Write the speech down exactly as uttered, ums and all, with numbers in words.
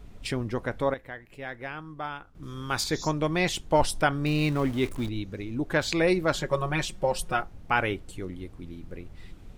c'è un giocatore che ha gamba, ma secondo me sposta meno gli equilibri. Lucas Leiva secondo me sposta parecchio gli equilibri.